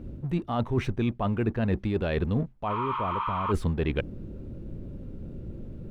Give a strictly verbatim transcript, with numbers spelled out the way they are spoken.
The ആഘോഷത്തിൽ പങ്കെടുക്കാനെത്തിയതായിരുന്നു പഴയകാല താരസുന്ദരികൾ.